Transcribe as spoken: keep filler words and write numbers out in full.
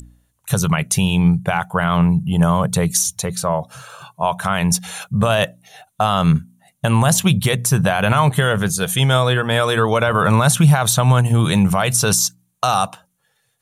because of my team background, you know, it takes takes all all kinds. But um, unless we get to that, and I don't care if it's a female leader, male leader, whatever, unless we have someone who invites us up